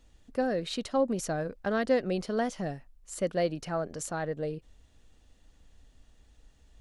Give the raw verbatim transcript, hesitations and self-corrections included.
Go, she told me so, and I don't mean to let her, said Lady Talent decidedly.